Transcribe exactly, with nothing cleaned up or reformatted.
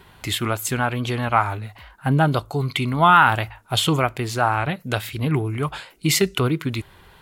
sull'azionario in generale, andando a continuare a sovrappesare da fine luglio i settori più difficili.